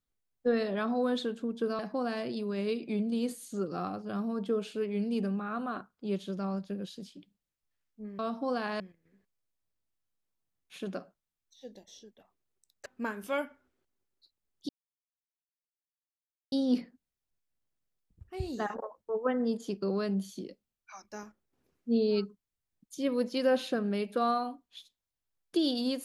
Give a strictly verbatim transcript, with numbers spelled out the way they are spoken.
对，然后温实初知道，后来以为云里死了，然后就是云里的妈妈也知道了这个事情。嗯然后后来嗯，是的，是的，是的，满分儿。一，哎来，呀，我我问你几个问题，好的。你记不记得沈眉庄第一次？